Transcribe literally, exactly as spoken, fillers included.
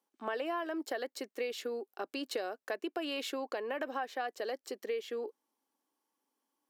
मलयाळं चलच्चित्रेषु अपि च कतिपयेषु कन्नडभाषा चलच्चित्रेषु